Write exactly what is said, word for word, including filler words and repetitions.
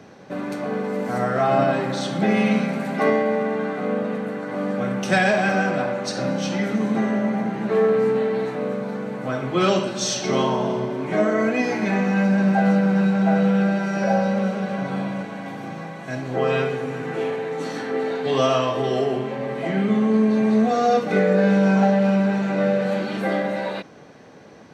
Our eyes meet, when can I touch you? When will this strong yearning end? And when will I hold you again?